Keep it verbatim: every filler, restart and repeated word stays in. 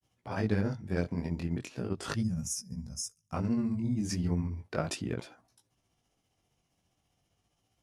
Beide werden in die mittlere Trias, in das Anisium, datiert.